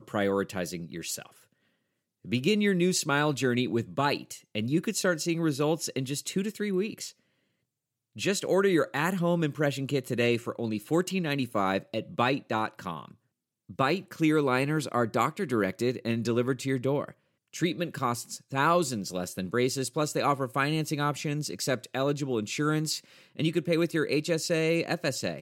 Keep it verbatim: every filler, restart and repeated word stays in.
prioritizing yourself. Begin your new smile journey with Byte, and you could start seeing results in just two to three weeks. Just order your at-home impression kit today for only fourteen ninety-five dollars at byte dot com. Byte clear aligners are doctor-directed and delivered to your door. Treatment costs thousands less than braces, plus they offer financing options, accept eligible insurance, and you could pay with your H S A, F S A.